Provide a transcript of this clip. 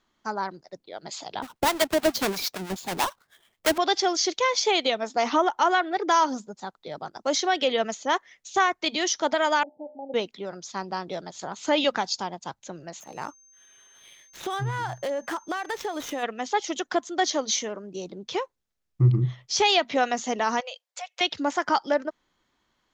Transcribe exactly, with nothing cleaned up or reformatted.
alarmları diyor mesela. Ben depoda çalıştım mesela. Depoda çalışırken şey diyor mesela, alarmları daha hızlı tak diyor bana. Başıma geliyor mesela, saatte diyor şu kadar alarm takmanı bekliyorum senden diyor mesela. Sayıyor kaç tane taktım mesela. Sonra e, katlarda çalışıyorum mesela, çocuk katında çalışıyorum diyelim ki. Hı hı. Şey yapıyor mesela, hani tek tek masa katlarını